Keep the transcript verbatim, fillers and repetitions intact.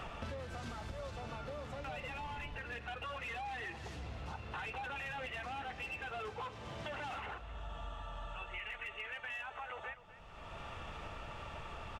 San Mateo, San Mateo, San Mateo. Ya van a interceptar dos unidades. Ahí va a salir a Villanueva, la clínica Salucó. No, ciérreme, ciérreme, a Palopero.